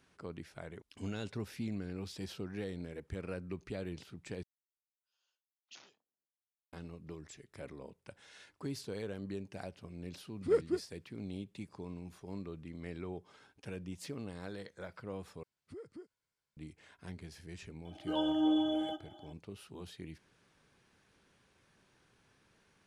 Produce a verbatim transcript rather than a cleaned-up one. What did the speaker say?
di fare un altro film nello stesso genere per raddoppiare il successo. Dolce Carlotta. Questo era ambientato nel sud degli Stati Uniti con un fondo di melò tradizionale. La Crawford, anche se fece molti horror eh, per conto suo, si riferisce